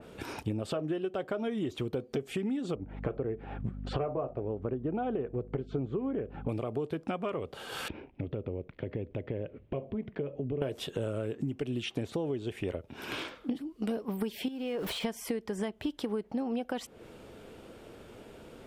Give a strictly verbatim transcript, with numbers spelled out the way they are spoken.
И на самом деле так оно и есть. Вот этот эвфемизм, который срабатывал в оригинале, вот при цензуре, он работает наоборот. Вот это вот какая-то такая попытка убрать э, неприличное слово из эфира. В эфире сейчас все это запикивают. Ну, мне кажется...